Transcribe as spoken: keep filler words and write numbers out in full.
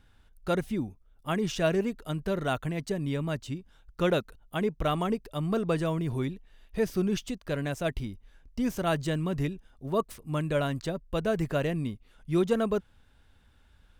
curfew आणि शारीरिक अंतर राखण्याच्या नियमाची कडक आणि प्रामाणिक अंमलबजावणी होईल हे सुनिश्चित करण्यासाठी तीस राज्यांमधील वक़्फ़ मंडळांच्या पदाधिकाऱ्यांनी योजनाबद्ध